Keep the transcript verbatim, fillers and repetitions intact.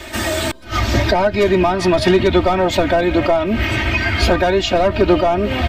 कहा कि यदि मांस मछली की दुकान और सरकारी दुकान सरकारी शराब की दुकान